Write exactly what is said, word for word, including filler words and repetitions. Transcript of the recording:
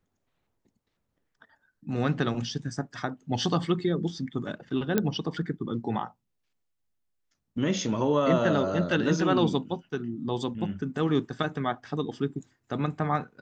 ما هو انت لو مشيتها سبت حد، ماتشات افريقيا بص بتبقى في الغالب ماتشات افريقيا بتبقى الجمعه. ماشي، ما هو انت لو انت انت بقى لو لازم. ظبطت ال- لو ظبطت مم. الدوري واتفقت مع الاتحاد الافريقي، طب ما انت مع